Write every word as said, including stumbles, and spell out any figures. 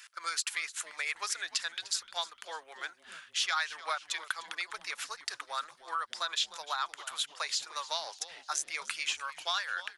The most faithful maid was in attendance upon the poor woman. She either wept in company with the afflicted one, or replenished the lap which was placed in the vault, as the occasion required.